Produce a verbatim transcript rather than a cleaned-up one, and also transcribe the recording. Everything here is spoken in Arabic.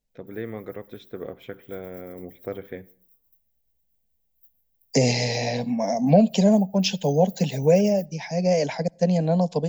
طب ليه ما جربتش تبقى بشكل محترف يعني؟ آه، م- ممكن انا ما اكونش طورت الهوايه دي حاجه. الحاجه التانيه ان انا طبيعتي